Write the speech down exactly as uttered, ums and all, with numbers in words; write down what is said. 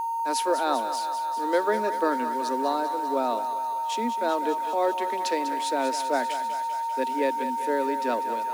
As for Alice, remembering that Bernard was alive and well, she found it hard to contain her satisfaction that he had been fairly dealt with.